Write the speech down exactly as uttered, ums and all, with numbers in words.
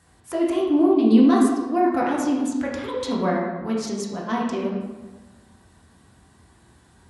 So take warning, you must work or else you must pretend to work, which is what I do.